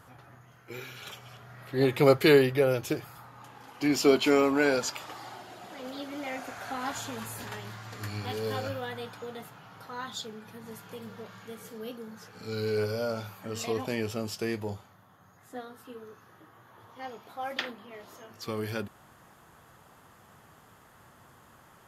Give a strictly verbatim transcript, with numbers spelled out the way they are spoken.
If you're gonna come up here, you gotta t do so at your own risk. And even there's a caution sign. Yeah. That's probably why they told us caution, because this thing, this wiggles. Yeah, this whole thing is unstable. So if you have a party in here, so that's why we had.